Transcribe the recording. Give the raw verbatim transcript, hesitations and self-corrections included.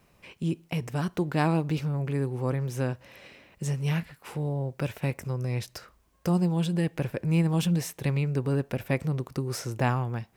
И едва тогава бихме могли да говорим за, за някакво перфектно нещо. То не може да е перфектно. Ние не можем да се стремим да бъде перфектно, докато го създаваме.